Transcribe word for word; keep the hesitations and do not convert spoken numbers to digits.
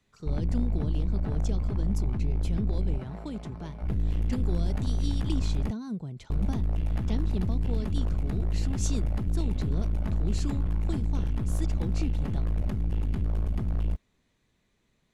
和中国联合国教科文组织全国委员会主办，中国第一历史档案馆承办。展品包括地图、书信、奏折、图书、绘画、丝绸制品等。